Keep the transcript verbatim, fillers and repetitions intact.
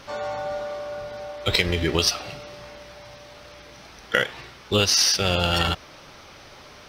Okay, maybe it was that one. Alright, let's uh